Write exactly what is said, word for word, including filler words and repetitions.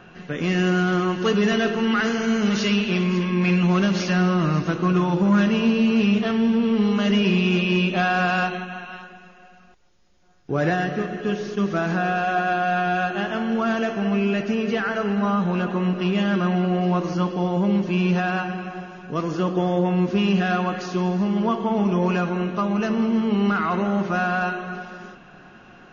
فإن طبن لكم عن شيء منه نفسا فكلوه هنيئا مريئا ولا تؤتوا السفهاء أموالكم التي جعل الله لكم قياما وارزقوهم فيها وارزقوهم فيها واكسوهم وقولوا لهم قولا معروفا